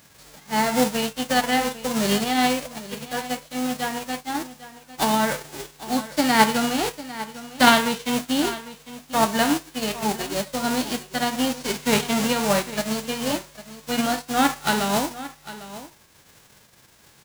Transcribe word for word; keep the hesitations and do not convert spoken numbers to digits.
है वो वेट ही कर रहा है, उसको मिलने आए फिजिकल सेक्शन में जाने का चांस, और उस सिनेरियो में स्टारवेशन की प्रॉब्लम क्रिएट हो गई है। तो हमें इस तरह की सिचुएशन भी अवॉइड करनी चाहिए। We must not allow